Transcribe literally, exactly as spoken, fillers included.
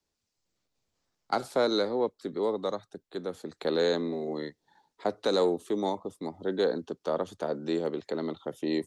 عارفة اللي هو بتبقي واخدة راحتك كده في الكلام، وحتى لو في مواقف محرجة انت بتعرفي تعديها بالكلام الخفيف